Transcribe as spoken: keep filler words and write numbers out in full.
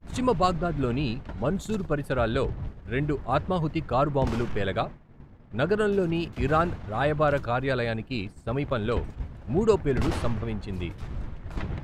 పశ్చిమ బాగ్దాద్లోని మన్సూర్ పరిసరాల్లో రెండు ఆత్మాహుతి కారు బాంబులు పేలగా, నగరంలోని ఇరాన్ రాయబార కార్యాలయానికి సమీపంలో మూడో పేలుడు సంభవించింది.